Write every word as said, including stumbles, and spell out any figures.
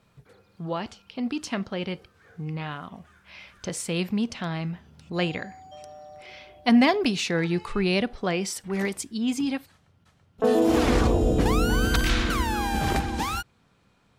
What can be templated now to save me time later? And then be sure you create a place where it's easy to